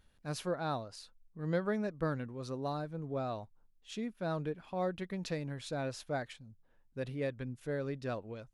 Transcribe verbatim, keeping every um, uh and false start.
As for Alice, remembering that Bernard was alive and well, she found it hard to contain her satisfaction that he had been fairly dealt with.